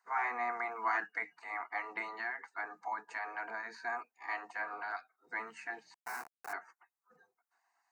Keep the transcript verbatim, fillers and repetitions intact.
Why meanwhile became endangered when both General Harrison and General Winchester left.